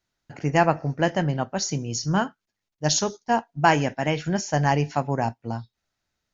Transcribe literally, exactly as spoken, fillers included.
Com que cridava completament al pessimisme, de sobte va i apareix un escenari favorable.